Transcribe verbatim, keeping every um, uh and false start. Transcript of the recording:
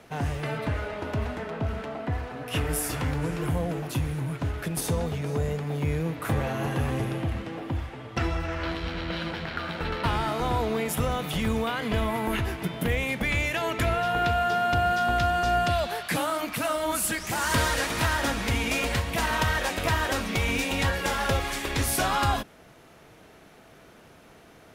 Kiss you and hold you, console you when you cry. I'll always love you, I know, but baby don't go. Come closer, gotta, gotta me, gotta, gotta me. I love is all.